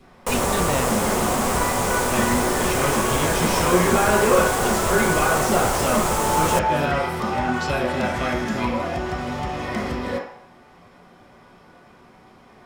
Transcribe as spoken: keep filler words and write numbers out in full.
Show you how to do it. It's pretty wild stuff, so go check that out, and I'm excited for that fight between